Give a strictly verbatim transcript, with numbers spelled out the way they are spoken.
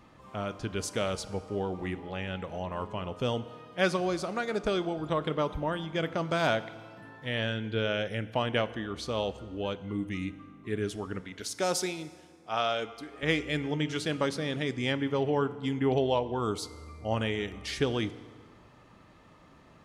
uh, to discuss before we land on our final film. As always, I'm not going to tell you what we're talking about tomorrow. You got to come back and uh, and find out for yourself what movie it is we're going to be discussing. Uh, hey, and let me just end by saying, hey, the Amityville Horror, you can do a whole lot worse on a chilly